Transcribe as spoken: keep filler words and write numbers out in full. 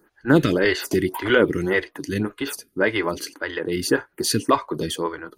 Nädala eest tiriti ülebroneeritud lennukist vägivaldselt välja reisija, kes sealt lahkuda ei soovinud.